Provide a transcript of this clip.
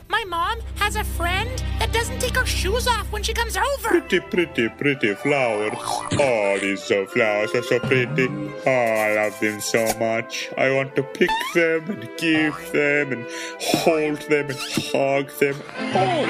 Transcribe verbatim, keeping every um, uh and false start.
My mom has a friend that doesn't take her shoes off when she comes over. Pretty, pretty, pretty flowers. All these flowers are so pretty. Oh, I love them so much. I want to pick them and give them and hold them and hug them. Oh,